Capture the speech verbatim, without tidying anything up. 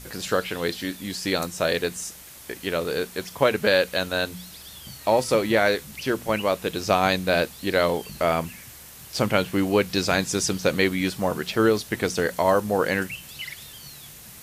construction waste you, you see on site. It's, you know, it, it's quite a bit. And then also, yeah, to your point about the design that, you know, um, sometimes we would design systems that maybe use more materials because they are more energy